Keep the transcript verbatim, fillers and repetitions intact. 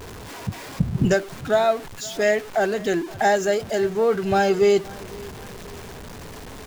The crowd swayed a little as I elbowed my way